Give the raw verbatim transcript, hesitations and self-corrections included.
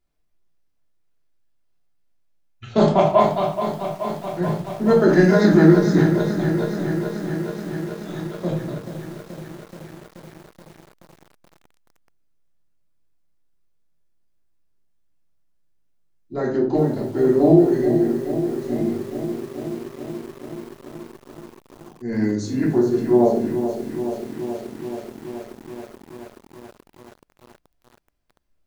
Una pequeña diferencia. La Gioconda, pero eh, eh, sí, pues sí, yo, yo, yo, yo, yo,